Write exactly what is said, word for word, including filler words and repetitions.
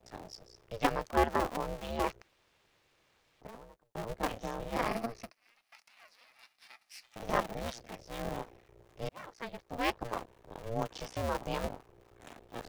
Entonces, y yo me acuerdo un día, nunca decía, la risa, y, o sea, yo estuve como muchísimo tiempo,